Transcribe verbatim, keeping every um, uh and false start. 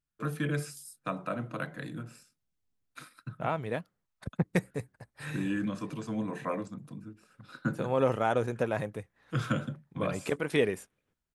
Prefieres saltar en paracaídas. Ah, mira, Sí, nosotros somos los raros entonces. somos los raros entre la gente. Bueno, ¿y qué Vas. prefieres?